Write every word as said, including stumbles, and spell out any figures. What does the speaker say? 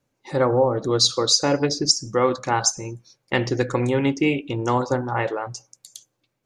Her award was for services to broadcasting and to the community in Northern Ireland.